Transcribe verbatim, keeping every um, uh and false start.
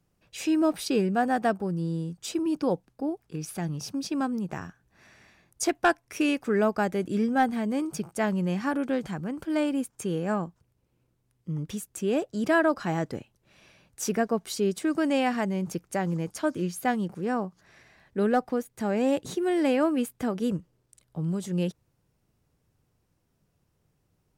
쉼없이 일만 하다 보니 취미도 없고 일상이 심심합니다. 쳇바퀴 굴러가듯 일만 하는 직장인의 하루를 담은 플레이리스트예요. 음, 비스트의 일하러 가야 돼. 지각 없이 출근해야 하는 직장인의 첫 일상이고요. 롤러코스터에 힘을 내요 미스터 김. 업무 중에